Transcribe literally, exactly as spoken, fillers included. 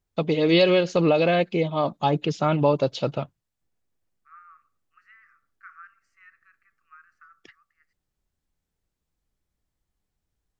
तो behaviour where सब लग रहा है कि हाँ भाई किसान बहुत अच्छा था। मुझे कहानी शेयर करके तुम्हारे साथ बहुत ही